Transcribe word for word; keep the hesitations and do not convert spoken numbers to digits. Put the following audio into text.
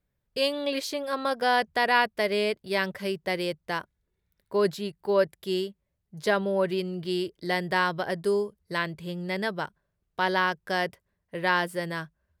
ꯏꯪ ꯂꯤꯁꯤꯡ ꯑꯃꯒ ꯇꯔꯥꯇꯔꯦꯠ ꯌꯥꯡꯈꯩꯇꯔꯦꯠꯇ ꯀꯣꯓꯤꯀꯣꯗꯀꯤ ꯖꯥꯃꯣꯔꯤꯟꯒꯤ ꯂꯥꯟꯗꯥꯕ ꯑꯗꯨ ꯂꯥꯟꯊꯦꯡꯅꯅꯕ ꯄꯥꯂꯀꯗ ꯔꯥꯖꯥꯅ